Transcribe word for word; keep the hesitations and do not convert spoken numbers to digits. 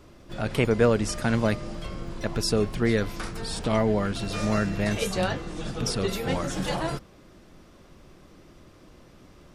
uh, capabilities, kind of like Episode three of Star Wars is more advanced hey, John, than Episode four.